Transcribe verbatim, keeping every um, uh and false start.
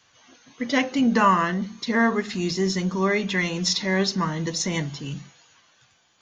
Protecting Dawn, Tara refuses and Glory drains Tara's mind of sanity.